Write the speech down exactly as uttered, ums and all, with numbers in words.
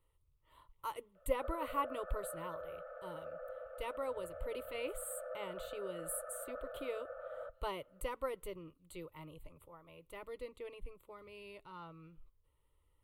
Uh, Deborah had no personality. Um, Deborah was a pretty face, and she was super cute, but Deborah didn't do anything for me. Deborah didn't do anything for me. Um,